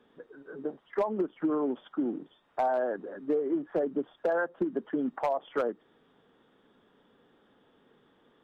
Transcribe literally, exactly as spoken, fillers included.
the strongest rural schools. Uh, there is a disparity between pass rates